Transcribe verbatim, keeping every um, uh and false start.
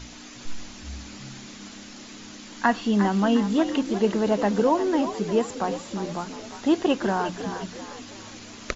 Афина, мои детки тебе говорят огромное тебе спасибо. Ты прекрасна.